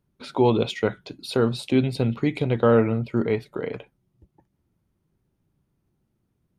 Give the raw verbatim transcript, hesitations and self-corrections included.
School District serves students in pre-kindergarten through eighth grade.